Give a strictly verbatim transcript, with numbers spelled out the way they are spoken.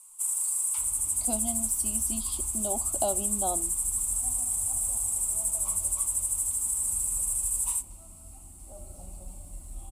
Können Sie sich noch erinnern?